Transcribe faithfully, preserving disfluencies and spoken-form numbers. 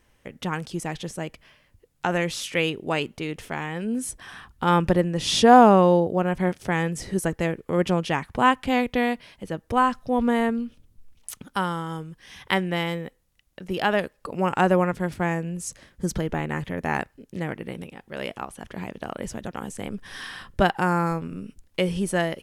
John Cusack's just like other straight white dude friends. Um, but in the show, one of her friends, who's like the original Jack Black character, is a black woman. Um, and then the other one, other one of her friends, who's played by an actor that never did anything really else after High Fidelity, so I don't know his name. But um, he's a